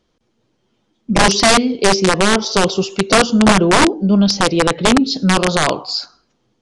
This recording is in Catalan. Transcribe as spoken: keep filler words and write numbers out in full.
Russell és llavors el sospitós número u d'una sèrie de crims no resolts.